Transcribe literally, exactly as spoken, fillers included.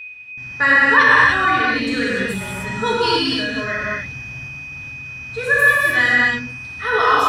By what authority are you doing these things, and who gave you the authority? Jesus said to them, I will also